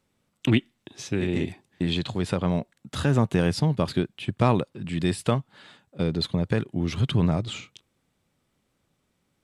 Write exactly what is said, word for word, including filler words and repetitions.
Oui, c'est... Et, et j'ai trouvé ça vraiment très intéressant parce que tu parles du destin euh, de ce qu'on appelle o retornados.